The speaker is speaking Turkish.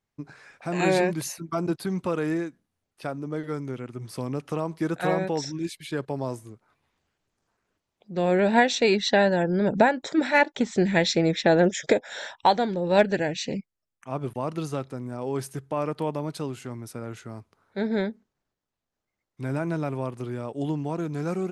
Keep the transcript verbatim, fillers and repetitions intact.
Hem rejim Evet. düşsün ben de tüm parayı kendime gönderirdim sonra. Trump geri Trump Evet. olduğunda hiçbir şey yapamazdı. Doğru. Her şeyi ifşa ederdim değil mi? Ben tüm herkesin her şeyini ifşa ederim. Çünkü adamda vardır her şey. Abi vardır zaten ya. O istihbarat o adama çalışıyor mesela şu an. Hı hı. Neler neler vardır ya. Oğlum var ya neler